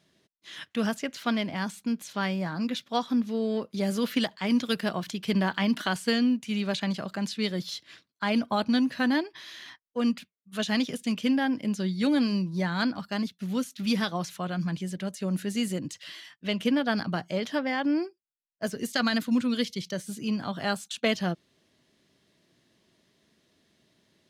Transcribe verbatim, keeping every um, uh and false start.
Du hast jetzt von den ersten zwei Jahren gesprochen, wo ja so viele Eindrücke auf die Kinder einprasseln, die die wahrscheinlich auch ganz schwierig einordnen können. Und wahrscheinlich ist den Kindern in so jungen Jahren auch gar nicht bewusst, wie herausfordernd manche Situationen für sie sind. Wenn Kinder dann aber älter werden, also ist da meine Vermutung richtig, dass es ihnen auch erst später